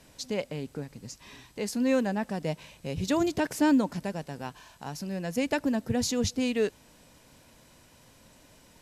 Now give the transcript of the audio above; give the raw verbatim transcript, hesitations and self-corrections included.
していくわけです。でそのような中で非常にたくさんの方々がそのような贅沢な暮らしをしている